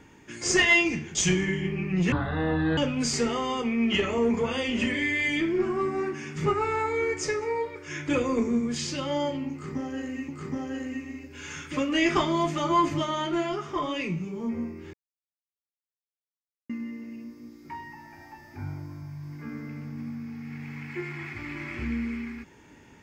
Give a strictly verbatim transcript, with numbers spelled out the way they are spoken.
星傳人心有怪與我花中都心愧愧，問你可否放得開我？